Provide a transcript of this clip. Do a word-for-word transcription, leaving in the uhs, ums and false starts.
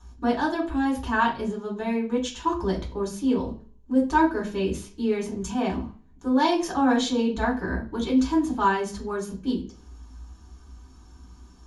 My other prize cat is of a very rich chocolate or seal, with darker face, ears, and tail; the legs are a shade darker, which intensifies towards the feet.